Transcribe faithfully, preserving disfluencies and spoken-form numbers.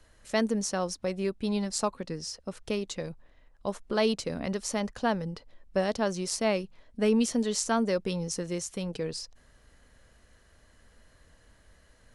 defend themselves by the opinion of Socrates, of Cato, of Plato, and of Saint Clement, but, as you say, they misunderstand the opinions of these thinkers.